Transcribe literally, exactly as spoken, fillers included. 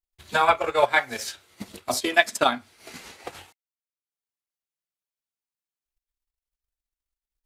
Now I've got to go hang this. I'll see you next time.